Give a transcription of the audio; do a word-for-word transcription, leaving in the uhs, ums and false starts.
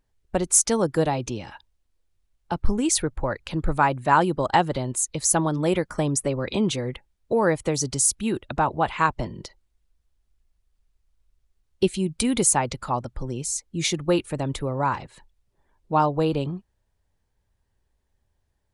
but it's still a good idea. A police report can provide valuable evidence if someone later claims they were injured or if there's a dispute about what happened. If you do decide to call the police, you should wait for them to arrive. While waiting,